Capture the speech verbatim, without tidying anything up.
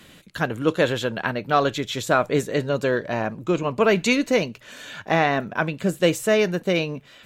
kind of look at it and, and acknowledge it yourself is another um, good one. But I do think, um, I mean, because they say in the thing,